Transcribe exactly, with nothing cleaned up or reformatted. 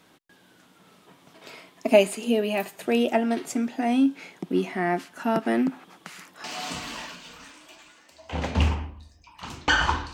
Okay, so here we have three elements in play. We have carbon,